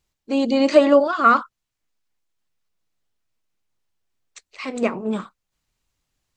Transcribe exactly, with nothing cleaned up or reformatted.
đi đi, đi thi luôn á hả? Tham vọng nhờ.